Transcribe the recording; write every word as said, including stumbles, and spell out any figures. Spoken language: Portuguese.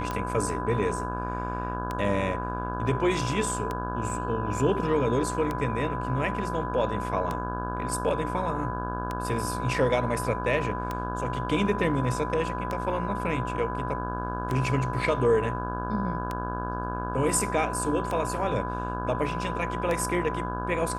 a gente tem que fazer, beleza. É, e depois disso, os, os outros jogadores foram entendendo que não é que eles não podem falar, eles podem falar. Se eles enxergaram uma estratégia, só que quem determina a estratégia é quem tá falando na frente, é o que, tá, que a gente chama de puxador, né? Uhum. Então esse cara, se o outro falar assim, olha, dá pra gente entrar aqui pela esquerda aqui, pegar os,